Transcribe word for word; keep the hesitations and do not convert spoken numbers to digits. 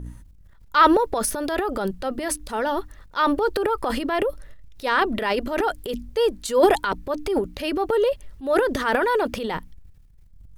ଆମ ପସନ୍ଦର ଗନ୍ତବ୍ୟସ୍ଥଳ ଆମ୍ବତୁର କହିବାରୁ କ୍ୟାବ୍ ଡ୍ରାଇଭର ଏତେ ଜୋର୍ ଆପତ୍ତି ଉଠେଇବ ବୋଲି ମୋର ଧାରଣା ନଥିଲା।